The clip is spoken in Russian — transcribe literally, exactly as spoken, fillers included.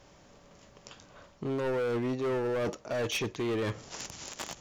новое видео влад а четыре